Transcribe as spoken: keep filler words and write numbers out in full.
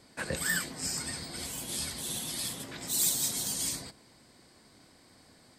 అదే